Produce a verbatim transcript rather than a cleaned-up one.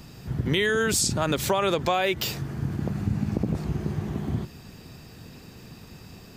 Mirrors on the front of the bike.